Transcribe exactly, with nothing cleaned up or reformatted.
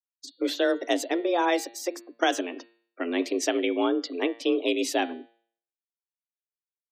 who served as M B I's sixth president from nineteen seventy-one to nineteen eighty-seven.